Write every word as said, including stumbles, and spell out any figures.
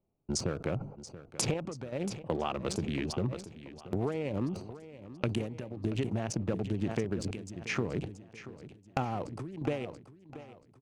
Circa. Tampa Bay, a lot of us have used them. Rams, again, double digit, massive double digit favorites against Detroit. Uh, Green Bay,